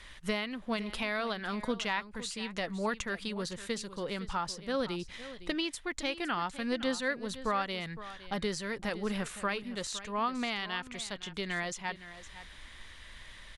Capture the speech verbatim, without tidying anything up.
Then, when Carol and Uncle Jack perceived that more turkey was a physical impossibility, the meats were taken off and the dessert was brought in, a dessert that would have frightened a strong man after such a dinner as had...